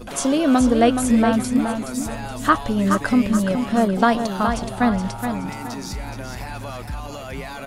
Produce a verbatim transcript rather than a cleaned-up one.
Italy among the lakes and mountains, happy in the company of her light-hearted friend.